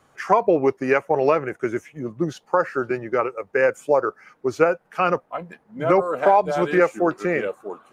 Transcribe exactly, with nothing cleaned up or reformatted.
trouble with the F one eleven because if you lose pressure, then you got a, a bad flutter. Was that kind of I no problems with the F fourteen?